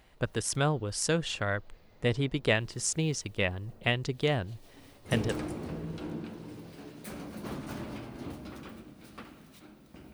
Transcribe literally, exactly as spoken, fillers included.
but the smell was so sharp that he began to sneeze again and again, and at